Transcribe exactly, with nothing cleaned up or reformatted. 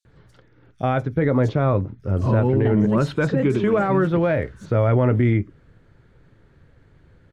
Uh, I have to pick up my child uh, this oh, afternoon. Well, that's, that's a good two hours away, so I want to be